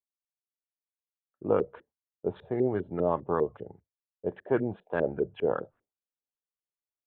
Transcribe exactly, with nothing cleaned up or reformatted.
Look, the thing was not broken. It couldn't stand the jerk.